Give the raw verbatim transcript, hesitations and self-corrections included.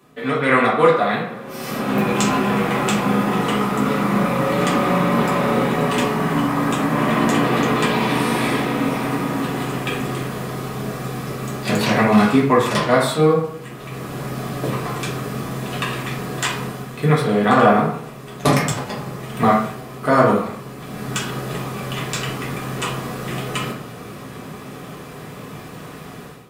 No, no era una puerta, ¿eh? Cerramos aquí por si acaso. Aquí no se ve nada, ¿no? Marcado.